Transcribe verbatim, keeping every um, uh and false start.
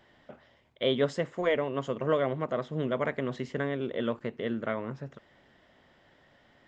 Ellos se fueron, nosotros logramos matar a su jungla para que no se hicieran el, el, objet- el dragón ancestral.